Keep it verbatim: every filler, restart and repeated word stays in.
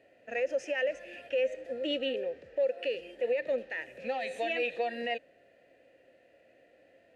redes sociales, que es divino. ¿Por qué? Te voy a contar. No, y con, Siempre... y con el...